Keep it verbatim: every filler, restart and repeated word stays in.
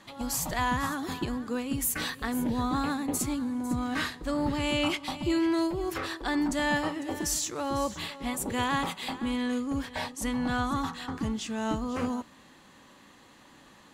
Your style, your grace, I'm wanting more. The way you move under the strobe has got me losing all control.